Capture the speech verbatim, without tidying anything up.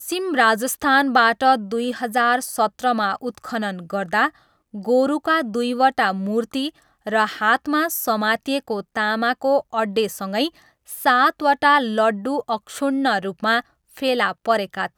पश्चिम राजस्थानबाट दुई हजार सत्रमा उत्खनन गर्दा गोरुका दुईवटा मूर्ति र हातमा समातिएको तामाको अड्डेसँगै सातवटा लड्डु अक्षुण्ण रूपमा फेला परेका